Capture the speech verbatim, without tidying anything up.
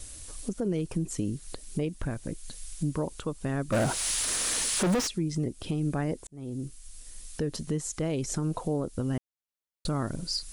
was the lay conceived, made perfect, and brought to a fair birth. For this reason it came by its name, though to this day some call it the Lay of Sorrows.